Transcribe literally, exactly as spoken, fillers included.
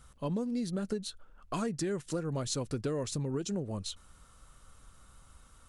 Among these methods, I dare flatter myself that there are some original ones.